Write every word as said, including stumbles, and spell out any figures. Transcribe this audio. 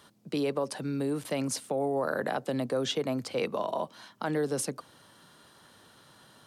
be able to move things forward at the negotiating table under this agreement.